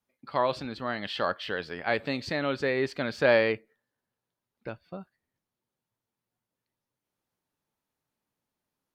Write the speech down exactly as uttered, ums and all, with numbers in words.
Carlson is wearing a Sharks jersey. I think San Jose is going to say, the fuck?